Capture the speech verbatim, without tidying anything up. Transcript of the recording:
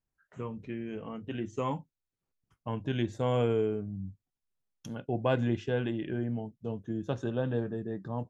Donc, euh, en te laissant, en te laissant euh, au bas de l'échelle et eux, ils montent. Donc, euh, ça, c'est l'un des, des, des grands